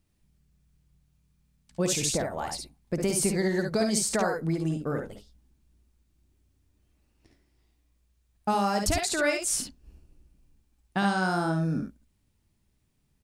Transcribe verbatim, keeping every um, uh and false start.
which you're sterilizing. But they say you're going to start really early. Uh, texture rates. Um,